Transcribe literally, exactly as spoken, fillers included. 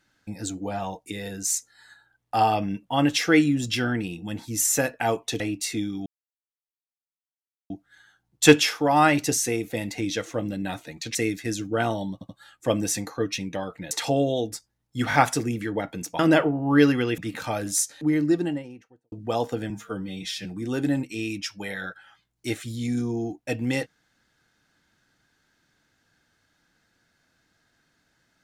as well is um, on Atreyu's journey when he's set out today to to try to save Fantasia from the nothing, to save his realm from this encroaching darkness. Told, you have to leave your weapons behind. And that really, really, because we live in an age with a wealth of information. We live in an age where if you admit